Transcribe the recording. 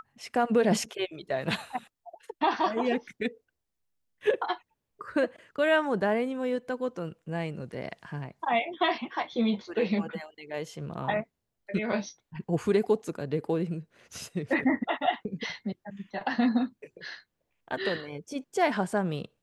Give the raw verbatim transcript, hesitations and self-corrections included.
歯間ブラシ兼みたいな。最悪。これ、これはもう誰にも言ったことないので、はい。はい、はい、はい、秘密オフというか。レコでお願いします。はい、わかりました。オフレコっつうか、レコーディングしてるけど。めちゃめちゃ。あとね、ちっちゃいハサミ